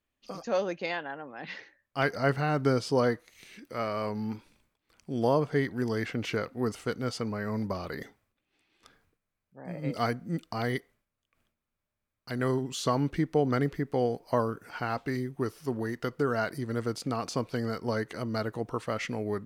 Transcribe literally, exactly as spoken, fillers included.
You uh, totally can. I don't mind. I, I've had this like um, love-hate relationship with fitness and my own body. Right. I, I, I know some people, many people are happy with the weight that they're at, even if it's not something that like a medical professional would